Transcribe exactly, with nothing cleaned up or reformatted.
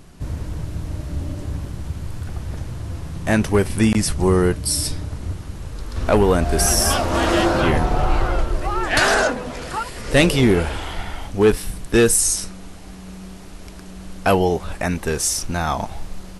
And with these words, I will end this here. Thank you. With this, I will end this now.